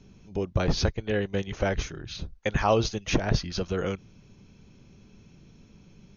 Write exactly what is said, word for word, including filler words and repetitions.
assembled by secondary manufacturers and housed in chassis of their own.